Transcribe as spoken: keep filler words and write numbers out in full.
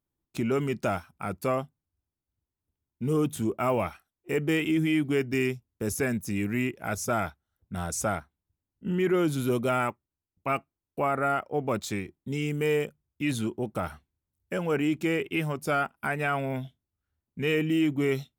kilomita atọ n'otu awa ebe ihu igwe dị pasentị iri asaa na asaa. Mmiri ozuzo ga-akpakwara ụbọchị n'ime izu ụka. Enwere ike ịhụta anyanwụ n'eluigwe